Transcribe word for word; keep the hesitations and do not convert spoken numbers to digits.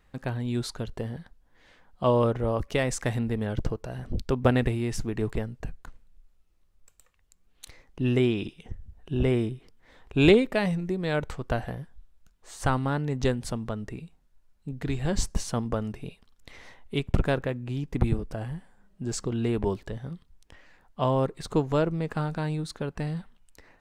कहाँ यूज़ करते हैं और क्या इसका हिंदी में अर्थ होता है। तो बने रहिए इस वीडियो के अंत तक। ले ले ले का हिंदी में अर्थ होता है सामान्य जन संबंधी, गृहस्थ संबंधी। एक प्रकार का गीत भी होता है जिसको ले बोलते हैं, और इसको वर्ब में कहाँ कहाँ यूज़ करते हैं?